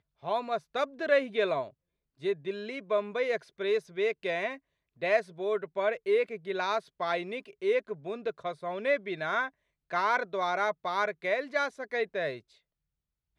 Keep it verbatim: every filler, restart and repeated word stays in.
हम स्तब्ध रहि गेलहुँ जे दिल्ली बम्बई एक्सप्रेसवेकेँ डैशबोर्ड पर एक गिलास पानिक एक बून्द खसौने बिना कार द्वारा पार कयल जा सकैत अछि।